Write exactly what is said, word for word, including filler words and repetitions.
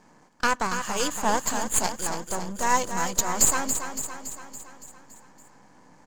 阿爸喺火炭石流洞街買咗衫